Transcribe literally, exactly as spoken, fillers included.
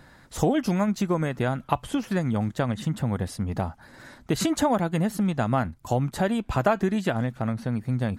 서울중앙지검에 대한 압수수색 영장을 신청을 했습니다. 근데 신청을 하긴 했습니다만 검찰이 받아들이지 않을 가능성이 굉장히